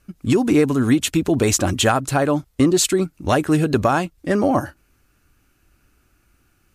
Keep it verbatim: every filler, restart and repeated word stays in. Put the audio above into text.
You'll be able to reach people based on job title, industry, likelihood to buy, and more.